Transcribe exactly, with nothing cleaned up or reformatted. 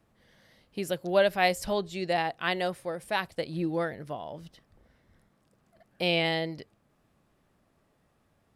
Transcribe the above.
He's like, what if I told you that I know for a fact that you were involved? And